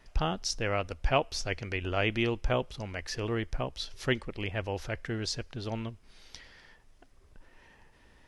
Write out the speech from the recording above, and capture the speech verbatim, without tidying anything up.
parts. There are the palps. They can be labial palps or maxillary palps, frequently have olfactory receptors on them.